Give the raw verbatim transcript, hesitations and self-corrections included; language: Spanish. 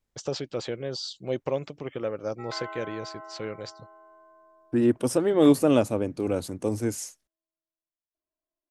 estas situaciones muy pronto porque la verdad no sé qué haría si te soy honesto. Sí, pues a mí me gustan las aventuras, entonces